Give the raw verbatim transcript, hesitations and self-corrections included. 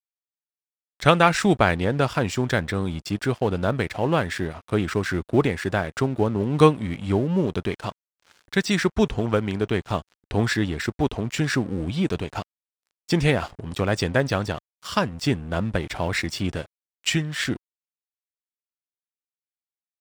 长达数百年的汉匈战争以及之后的南北朝乱世啊，可以说是古典时代中国农耕与游牧的对抗。这既是不同文明的对抗，同时也是不同军事武艺的对抗。今天呀，我们就来简单讲讲汉晋南北朝时期的军事。